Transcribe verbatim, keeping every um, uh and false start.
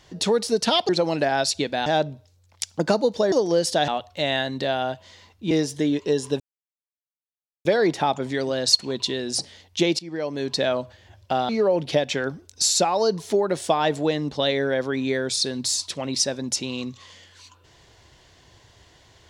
Towards the top, I wanted to ask you about. I had a couple of players on the list out, and uh, is the is the very top of your list, which is J T Realmuto, uh, year-old catcher, solid four to five win player every year since twenty seventeen.